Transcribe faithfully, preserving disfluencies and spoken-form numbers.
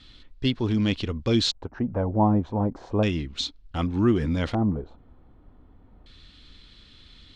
People who make it a boast to treat their wives like slaves and ruin their families.